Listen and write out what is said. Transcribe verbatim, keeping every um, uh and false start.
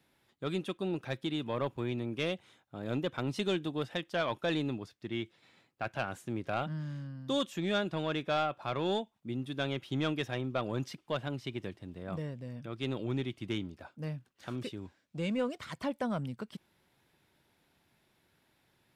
여긴 조금 갈 길이 멀어 보이는 게 연대 방식을 두고 살짝 엇갈리는 모습들이 나타났습니다. 음. 또 중요한 덩어리가 바로 민주당의 비명계 사 인방 원칙과 상식이 될 텐데요. 네네. 여기는 오늘이 디데이입니다. 네. 잠시 후. 네 명이 다 탈당합니까?